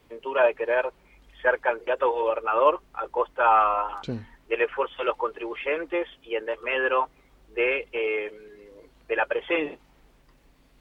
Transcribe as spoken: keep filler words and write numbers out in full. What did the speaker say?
aventura de querer ser candidato a gobernador a costa sí. del esfuerzo de los contribuyentes y en desmedro de, eh, de la presencia